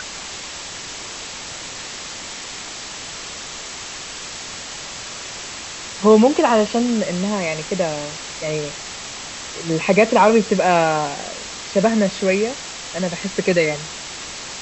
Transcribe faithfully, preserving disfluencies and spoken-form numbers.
هو ممكن علشان إنها يعني كده يعني الحاجات العربي بتبقى شبهنا شوية، أنا باحس كده يعني.